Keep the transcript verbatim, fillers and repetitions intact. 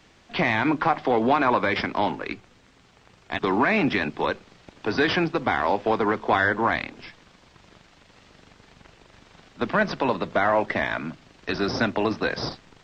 Cam cut for one elevation only, and the range input positions the barrel for the required range. The principle of the barrel cam is as simple as this.